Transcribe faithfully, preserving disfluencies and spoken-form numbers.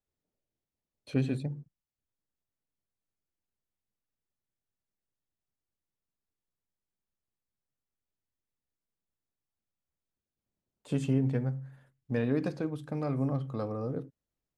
Sí, sí, sí. Sí, sí, entiendo. Mira, yo ahorita estoy buscando algunos colaboradores